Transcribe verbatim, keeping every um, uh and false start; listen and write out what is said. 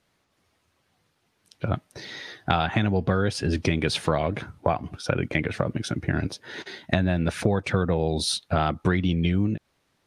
Uh, uh, Hannibal Buress is Genghis Frog. Wow, excited Genghis Frog makes an appearance. And then the four turtles, uh, Brady Noon